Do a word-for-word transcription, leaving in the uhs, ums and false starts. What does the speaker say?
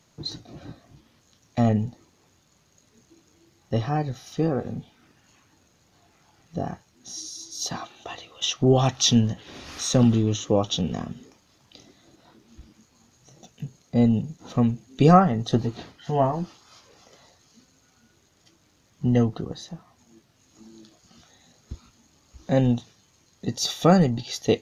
and they had a feeling that somebody was watching them. Somebody was watching them. And from behind, so they came around, nobody was there. And it's funny because they